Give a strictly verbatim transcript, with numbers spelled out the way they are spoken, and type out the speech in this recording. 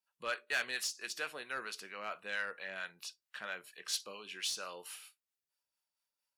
But yeah, I mean, it's it's definitely nervous to go out there and kind of expose yourself